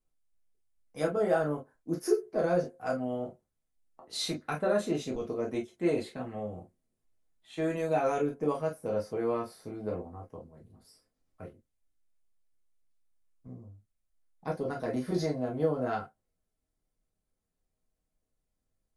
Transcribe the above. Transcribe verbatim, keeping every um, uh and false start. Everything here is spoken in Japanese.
やっぱりあの、移ったら、あの、し新しい仕事ができて、しかも収入が上がるって分かってたら、それはするだろうなと思います。はい。うん。あとなんか理不尽な妙な